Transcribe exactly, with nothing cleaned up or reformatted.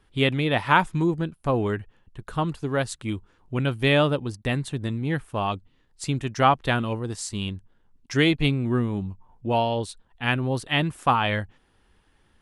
He had made a half movement forward to come to the rescue when a veil that was denser than mere fog seemed to drop down over the scene, draping room, walls, animals, and fire.